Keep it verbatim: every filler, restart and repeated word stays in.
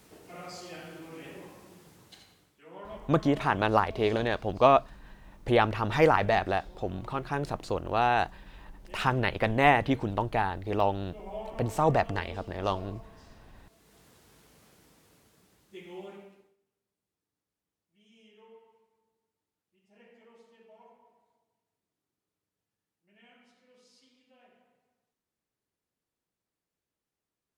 เมื่อกี้ผ่านมาหลายเทคแล้วเนี่ยผมก็พยายามทำให้หลายแบบแหละผมค่อนข้างสับสนว่าทางไหนกันแน่ที่คุณต้องการคือลองเป็นเศร้าแบบไหนครับไหนลอง